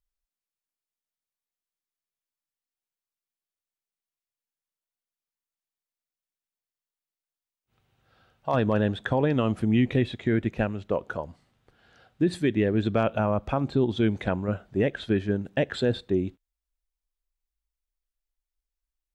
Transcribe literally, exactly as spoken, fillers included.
Hi, my name's Colin. I'm from U K Security Cameras dot com. This video is about our pan-tilt zoom camera, the X Vision X S D